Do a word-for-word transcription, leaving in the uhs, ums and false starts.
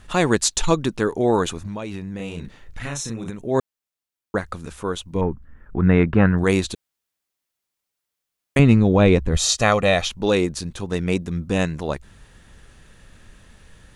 Pirates tugged at their oars with might and main, passing within oar wreck of the first boat, when they again raised, straining away at their stout ash blades until they made them bend like